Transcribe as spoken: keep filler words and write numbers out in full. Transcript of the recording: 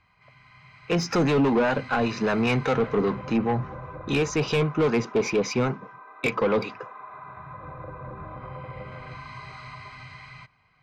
Esto dio lugar a aislamiento reproductivo y es ejemplo de especiación ecológica.